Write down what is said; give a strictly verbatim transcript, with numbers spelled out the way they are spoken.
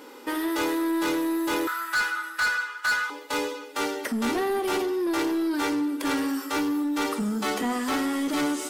Kemarin malam tahun ku tak ada